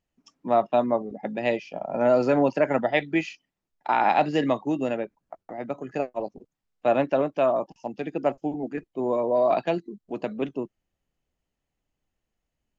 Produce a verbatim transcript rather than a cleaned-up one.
ما فاهم، ما بحبهاش. انا زي ما قلت لك، انا ما بحبش ابذل مجهود وانا باكل، بحب اكل كده على طول. فانت لو انت طحنت لي كده الفول وجبته واكلته وتبلته